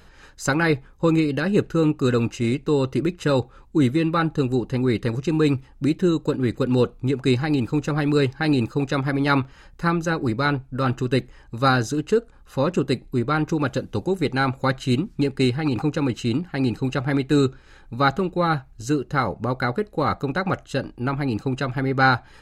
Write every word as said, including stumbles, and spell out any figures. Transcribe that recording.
Sáng nay, hội nghị đã hiệp thương cử đồng chí Tô Thị Bích Châu, Ủy viên Ban Thường vụ Thành ủy Thành phố Hồ Chí Minh, Bí thư Quận ủy Quận một, nhiệm kỳ hai nghìn không trăm hai mươi đến hai nghìn không trăm hai mươi lăm, tham gia Ủy ban, Đoàn Chủ tịch và giữ chức Phó Chủ tịch Ủy ban Trung Mặt trận Tổ quốc Việt Nam khóa chín, nhiệm kỳ hai nghìn không trăm mười chín đến hai nghìn không trăm hai mươi tư và thông qua dự thảo báo cáo kết quả công tác mặt trận năm hai nghìn không trăm hai mươi ba